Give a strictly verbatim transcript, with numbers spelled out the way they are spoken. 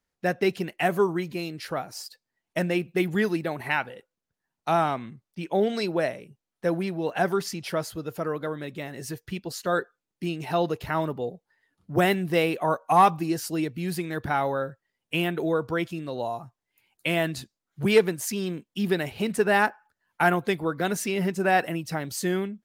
that they can ever regain trust. And they, they really don't have it. Um, the only way that we will ever see trust with the federal government again is if people start being held accountable when they are obviously abusing their power and or breaking the law. And we haven't seen even a hint of that. I don't think we're going to see a hint of that anytime soon.